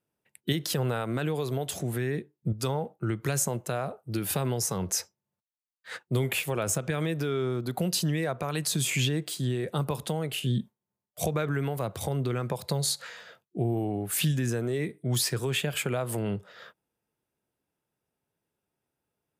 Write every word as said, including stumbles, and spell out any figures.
et qui en a malheureusement trouvé dans le placenta de femmes enceintes. Donc voilà, ça permet de, de continuer à parler de ce sujet qui est important et qui probablement va prendre de l'importance au fil des années où ces recherches-là vont